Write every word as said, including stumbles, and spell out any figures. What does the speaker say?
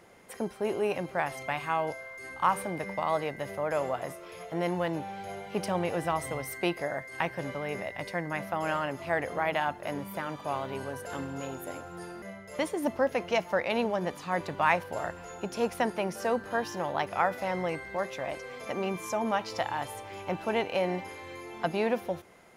I was completely impressed by how awesome the quality of the photo was. And then when he told me it was also a speaker, I couldn't believe it. I turned my phone on and paired it right up, and the sound quality was amazing. This is the perfect gift for anyone that's hard to buy for. You take something so personal like our family portrait that means so much to us and put it in a beautiful